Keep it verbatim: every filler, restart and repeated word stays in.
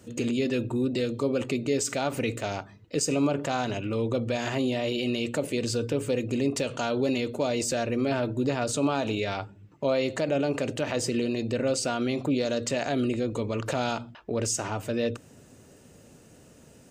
nabadgelyada guud ee gobolka Geeska Afrika isla markaana looga baahan yahay inay ka fiirsato faragelinta qaawan ee ku ay arrimaha gudaha Soomaaliya oo ay ka dhalan karto xasilooni darro saameyn ku yeelata amniga gobolka war saxaafadeed